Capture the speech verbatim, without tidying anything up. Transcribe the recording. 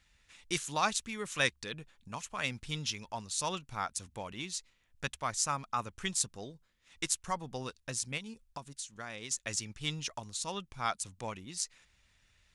If light be reflected not by impinging on the solid parts of bodies, but by some other principle, it's probable that as many of its rays as impinge on the solid parts of bodies